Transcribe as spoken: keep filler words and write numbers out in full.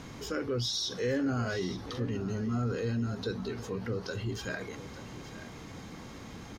ފަގޮސް އޭނާއަށް ކުރި ނިމާލް އޭނާއަށް ދި ފޮޓޯތައް ހިފައިގެން